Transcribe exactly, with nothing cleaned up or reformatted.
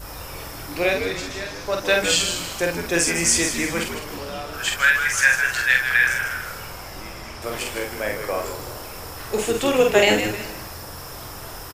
Durante este ano, contamos ter muitas iniciativas populares com as licenças da empresa. Vamos ver como é que corre. O futuro aparente